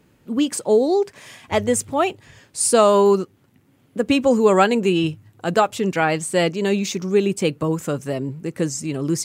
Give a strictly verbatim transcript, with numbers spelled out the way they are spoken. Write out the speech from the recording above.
weeks old at this point. So the people who are running the adoption drive said, you know, you should really take both of them because, you know, Lucy